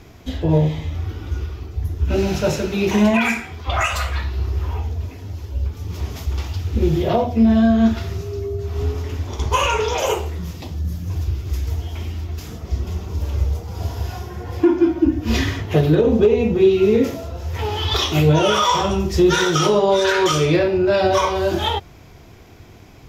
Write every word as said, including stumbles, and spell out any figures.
O, anong sasabihin? Hindi out na. Hello baby, welcome to the world. Ayan na.